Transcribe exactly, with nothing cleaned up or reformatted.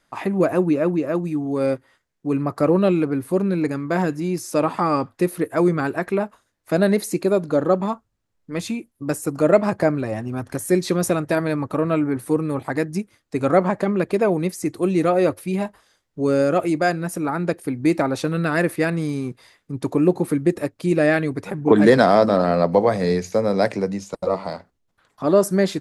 حلوة قوي قوي قوي و... والمكرونة اللي بالفرن اللي جنبها دي الصراحة بتفرق قوي مع الأكلة. فأنا نفسي كده تجربها. ماشي، بس تجربها كاملة يعني، ما تكسلش مثلا تعمل المكرونة اللي بالفرن والحاجات دي، تجربها كاملة كده، ونفسي تقولي رأيك فيها ورأي بقى الناس اللي عندك في البيت، علشان أنا عارف يعني انتوا كلكم في البيت أكيلة يعني وبتحبوا الأكل. كلنا اه انا انا بابا هيستنى الاكله دي الصراحه يعني. خلاص ماشي.